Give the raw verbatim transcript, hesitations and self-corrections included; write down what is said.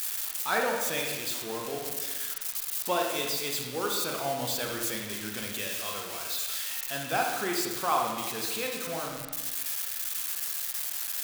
I don't think it's horrible, but it's, it's worse than almost everything that you're going to get otherwise. And that creates the problem because candy corn,